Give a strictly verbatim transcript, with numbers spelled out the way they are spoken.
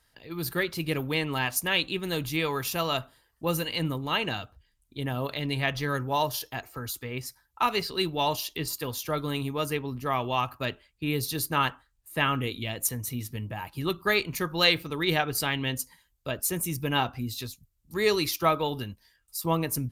it was great to get a win last night, even though Gio Urshela wasn't in the lineup, you know, and they had Jared Walsh at first base. Obviously, Walsh is still struggling. He was able to draw a walk, but he has just not found it yet since he's been back. He looked great in triple A for the rehab assignments, but since he's been up, he's just really struggled and swung at some